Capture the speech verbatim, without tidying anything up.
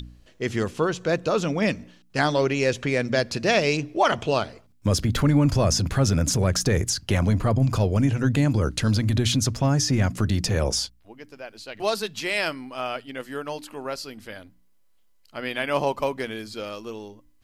If your first bet doesn't win, download E S P N Bet today. What a play. Must be twenty-one plus and present in select states. Gambling problem? Call one eight hundred gambler. Terms and conditions apply. See app for details. We'll get to that in a second. It was a jam, uh, you know, if you're an old school wrestling fan. I mean, I know Hulk Hogan is a little